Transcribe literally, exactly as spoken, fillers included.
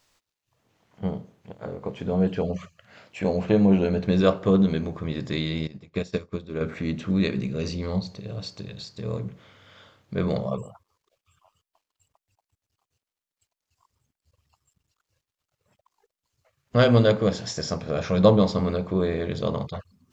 Hmm. Euh, Quand tu dormais, tu ronflais. Tu ronflais, moi je devais mettre mes AirPods, mais bon, comme ils étaient, ils étaient cassés à cause de la pluie et tout, il y avait des grésillements, c'était ah, c'était c'était horrible. Mais bon, ah bon. Ouais, Monaco, ça c'était sympa, ça a changé d'ambiance, hein, Monaco et les Ardentes, hein.